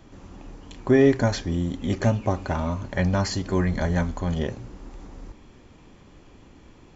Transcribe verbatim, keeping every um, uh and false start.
Kuih Kaswi, Ikan Bakar and Nasi Goreng Ayam Kunyit